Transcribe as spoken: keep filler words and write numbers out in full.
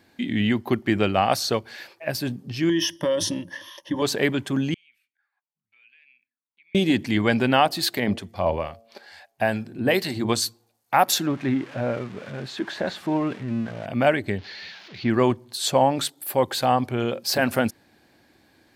you could be the last. So as a Jewish person, he was able to leave Berlin immediately when the Nazis came to power. And later he was absolutely uh, uh, successful in uh, America. He wrote songs, for example, San Francisco.